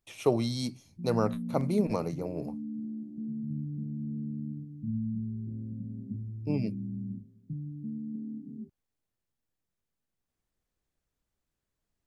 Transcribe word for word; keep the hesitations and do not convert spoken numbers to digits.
兽医那边儿看病嘛，这鹦鹉。嗯，